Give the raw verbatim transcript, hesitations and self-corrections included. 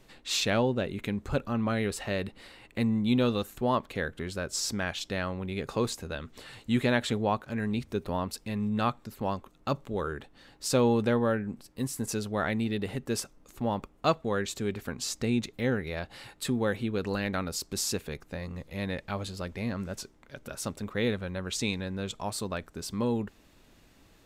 shell that you can put on Mario's head. And you know the thwomp characters that smash down when you get close to them. You can actually walk underneath the thwomps and knock the thwomp upward. So there were instances where I needed to hit this thwomp upwards to a different stage area to where he would land on a specific thing. And it, I was just like, damn, that's that's something creative I've never seen. And there's also like this mode